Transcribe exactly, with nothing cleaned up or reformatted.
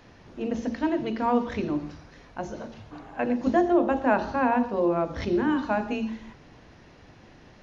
היא מסקרנת מכמה בחינות. אז הנקודת המבט האחת, או הבחינה האחת היא,